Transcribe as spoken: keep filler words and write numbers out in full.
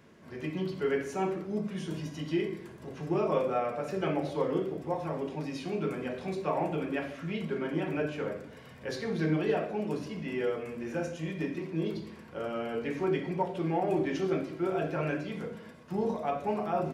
Des techniques qui peuvent être simples ou plus sophistiquées pour pouvoir euh, bah, passer d'un morceau à l'autre, pour pouvoir faire vos transitions de manière transparente, de manière fluide, de manière naturelle. Est-ce que vous aimeriez apprendre aussi des, euh, des astuces, des techniques, euh, des fois des comportements ou des choses un petit peu alternatives pour apprendre à vous